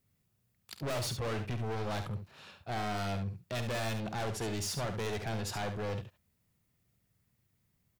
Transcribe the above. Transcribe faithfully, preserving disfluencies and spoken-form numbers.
well supported. People really like them. Um, and then I would say the Smart Beta, kind of this hybrid.